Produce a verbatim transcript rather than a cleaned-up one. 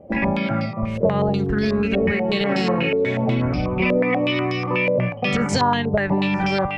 falling through the wicked edge. Designed by Vince